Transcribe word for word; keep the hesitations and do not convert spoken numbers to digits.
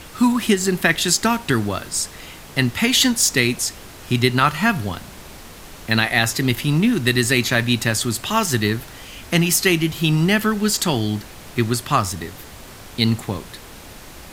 who his infectious doctor was, and patient states he did not have one. And I asked him if he knew that his H I V test was positive, and he stated he never was told it was positive." End quote.